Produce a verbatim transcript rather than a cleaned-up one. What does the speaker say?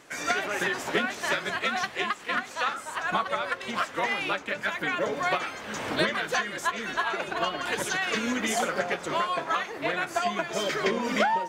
Six inch, seven inch, eight inch size. My private keeps growing like an effing robot. When I see her in, I don't want to kiss her booty, but I forget to wrap it up when I see her booty.